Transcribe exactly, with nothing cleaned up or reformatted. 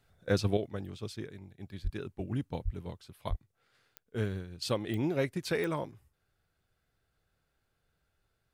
Altså hvor man jo så ser en, en decideret boligboble vokse frem, øh, som ingen rigtig taler om.